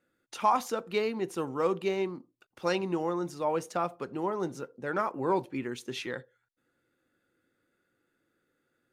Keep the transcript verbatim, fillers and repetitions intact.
toss-up game. It's a road game. Playing in New Orleans is always tough, but New Orleans, they're not world beaters this year.